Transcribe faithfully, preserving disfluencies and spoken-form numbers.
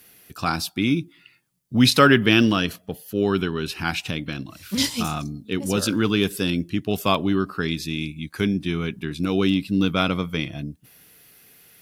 Class B. We started van life before there was hashtag van life. Um, it wasn't really a thing. People thought we were crazy. You couldn't do it. There's no way you can live out of a van.